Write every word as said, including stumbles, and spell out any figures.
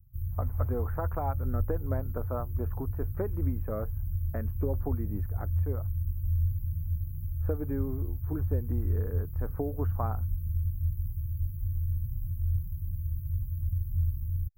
Og, og det er jo så klart, at når den mand, der så bliver skudt tilfældigvis også af en storpolitisk aktør, så vil det jo fuldstændig øh, tage fokus fra,